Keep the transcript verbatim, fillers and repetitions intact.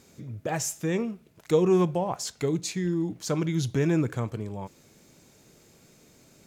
Best thing, go to the boss. Go to somebody who's been in the company long.